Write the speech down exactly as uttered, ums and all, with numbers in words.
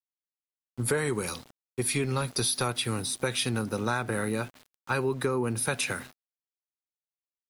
Very well. If you'd like to start your inspection of the lab area, I will go and fetch her.